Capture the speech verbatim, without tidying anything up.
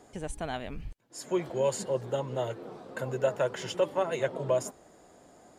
się zastanawiam. Swój głos oddam na kandydata Krzysztofa Jakuba